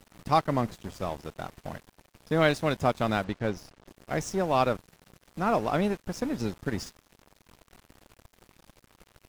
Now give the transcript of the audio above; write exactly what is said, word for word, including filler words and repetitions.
talk amongst yourselves at that point. So anyway, I just want to touch on that because I see a lot of, not a lot, I mean, the percentage is pretty